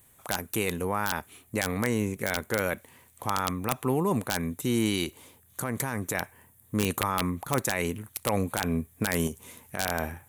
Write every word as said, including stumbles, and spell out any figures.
กางเกณฑ์หรือว่ายังไม่เกิดความรับรู้ร่วมกันที่ค่อนข้างจะมีความเข้าใจตรงกันใน